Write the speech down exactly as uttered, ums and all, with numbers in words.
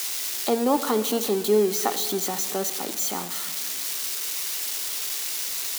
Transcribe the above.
and no country can deal with such disasters by itself.